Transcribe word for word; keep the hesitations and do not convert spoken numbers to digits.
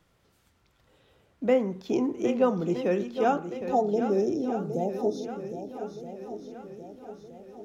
Benken i gamlekjørkja, kalle møy hadde først.